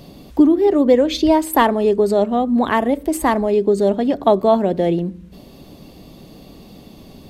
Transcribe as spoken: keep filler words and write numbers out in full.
گروه رو به رشدی از سرمایه‌گذارها معرف به سرمایه‌گذارهای آگاه را داریم.